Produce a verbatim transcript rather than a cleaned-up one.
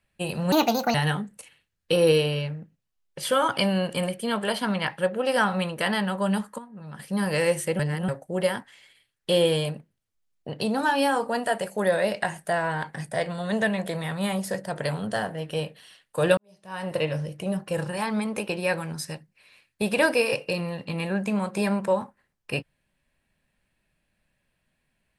Sí, muy Buena película. buena, ¿no? Eh, yo en, en Destino Playa, mira, República Dominicana no conozco, me imagino que debe ser una locura. Eh, y no me había dado cuenta, te juro, eh, hasta, hasta el momento en el que mi amiga hizo esta pregunta de que Colombia estaba entre los destinos que realmente quería conocer. Y creo que en, en el último tiempo